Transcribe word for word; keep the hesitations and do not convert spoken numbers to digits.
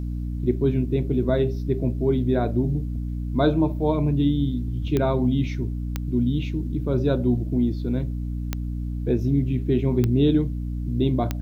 Depois de um tempo ele vai se decompor e virar adubo. Mais uma forma de, de tirar o lixo do lixo e fazer adubo com isso, né? Pezinho de feijão vermelho, bem bacana.